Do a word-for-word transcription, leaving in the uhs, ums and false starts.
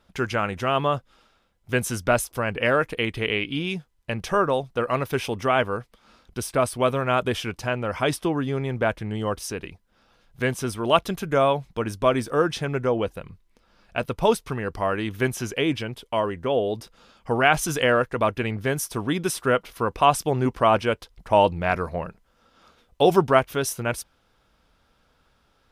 Johnny Drama, Vince's best friend Eric, A K A E, and Turtle, their unofficial driver, discuss whether or not they should attend their high school reunion back in New York City. Vince is reluctant to go, but his buddies urge him to go with him. At the post-premiere party, Vince's agent, Ari Gold, harasses Eric about getting Vince to read the script for a possible new project called Matterhorn. Over breakfast the next